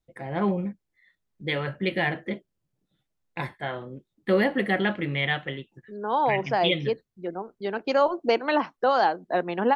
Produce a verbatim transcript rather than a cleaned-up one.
de cada una, debo explicarte hasta dónde. Te voy a explicar la primera película, No, para o que sea, es entiendas. que yo no, yo no quiero vérmelas todas, al menos la